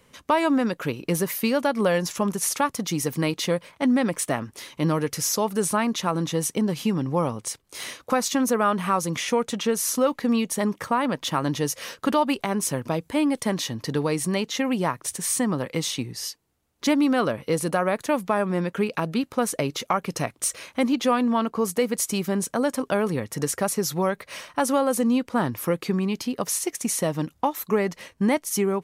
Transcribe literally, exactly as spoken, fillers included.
Biomimicry is a field that learns from the strategies of nature and mimics them in order to solve design challenges in the human world. Questions around housing shortages, slow commutes and climate challenges could all be answered by paying attention to the ways nature reacts to similar issues. Jamie Miller is the Director of Biomimicry at B plus H Architects, and he joined Monocle's David Stevens a little earlier to discuss his work, as well as a new plan for a community of sixty-seven off-grid, net-zero